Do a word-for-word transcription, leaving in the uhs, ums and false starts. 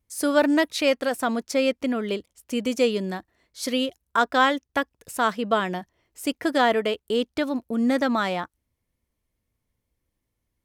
സുവർണ്ണക്ഷേത്ര സമുച്ചയത്തിനുള്ളിൽ സ്ഥിതിചെയ്യുന്ന ശ്രീ അകാൽ തക്ത് സാഹിബാണ് സിഖുകാരുടെ ഏറ്റവും ഉന്നതമായ